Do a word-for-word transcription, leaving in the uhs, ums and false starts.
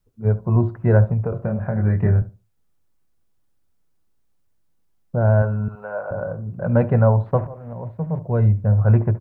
فلوس كتير عشان تقدر تعمل حاجة زي كده. فالأماكن أو السفر، هو السفر كويس يعني بيخليك